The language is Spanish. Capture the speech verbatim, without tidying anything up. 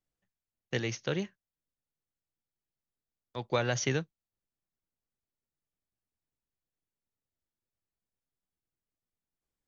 de la historia? ¿O cuál ha sido?